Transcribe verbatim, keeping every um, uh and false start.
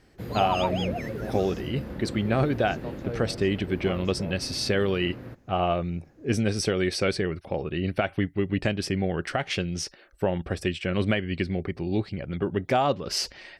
um, quality, because we know that the prestige of a journal doesn't necessarily um, isn't necessarily associated with quality. In fact, we, we we tend to see more retractions from prestige journals, maybe because more people are looking at them. But regardless,